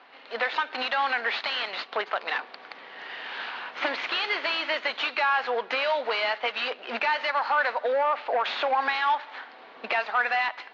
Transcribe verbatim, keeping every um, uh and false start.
If there's something you don't understand, just please let me know. Some skin diseases that you guys will deal with. Have you, you guys ever heard of O R F or sore mouth? You guys heard of that?